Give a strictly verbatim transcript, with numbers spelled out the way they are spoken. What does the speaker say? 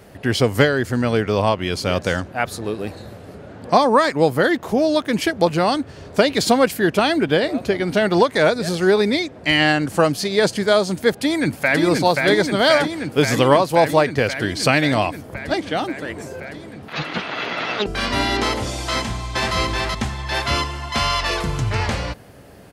So very familiar to the hobbyists out there. Absolutely. All right. Well, very cool looking ship. Well, John, thank you so much for your time today, okay. taking the time to look at it. This yeah. is really neat. And from C E S two thousand fifteen in fabulous in Las Vegas, Nevada, this is the Roswell Flight Test Crew signing off. Thanks, John. Thanks.